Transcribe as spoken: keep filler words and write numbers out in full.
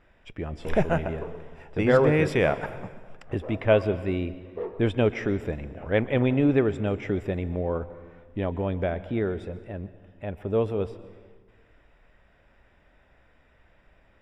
to be on social media. These days, yeah. Is because of the, there's no truth anymore. And, and we knew there was no truth anymore, you know, going back years. And, and, and for those of us